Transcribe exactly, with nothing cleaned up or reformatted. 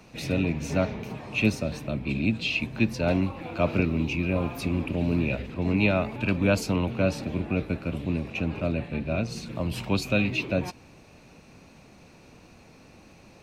Cel exact ce s-a stabilit și câți ani ca prelungire au ținut România. România trebuia să înlocuiască grupurile pe cărbune cu centrale pe gaz. Am scos la licitație